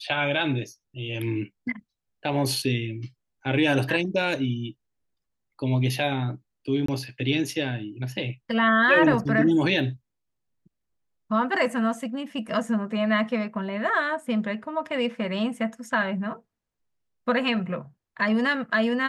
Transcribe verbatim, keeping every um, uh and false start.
ya grandes. Eh, estamos eh, arriba de los treinta y como que ya tuvimos experiencia y no sé, creo que nos Claro, pero entendemos bien. Juan, pero eso no significa, o sea, no tiene nada que ver con la edad, siempre hay como que diferencias, tú sabes, ¿no? Por ejemplo, hay una, hay una